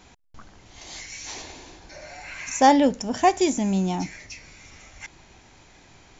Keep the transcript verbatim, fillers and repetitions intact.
салют выходи за меня